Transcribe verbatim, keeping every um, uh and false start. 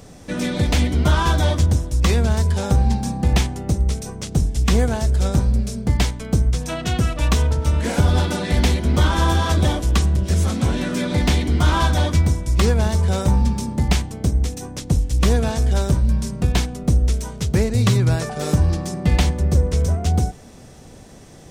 Here I come, here I come. Girl, I know you need my love. Yes, I know you really need my love. Here I come, here I come. Baby, here I come.